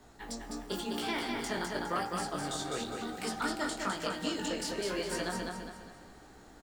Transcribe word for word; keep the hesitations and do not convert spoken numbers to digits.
If you can, turn up the brightness on your screen, because I'm going to try and get you to experience another